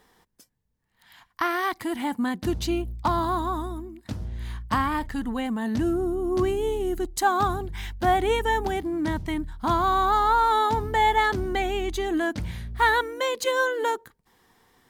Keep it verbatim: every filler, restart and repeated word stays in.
I could have my Gucci on, I could wear my Louis Vuitton, but even with nothing on, bet I made you look, I made you look.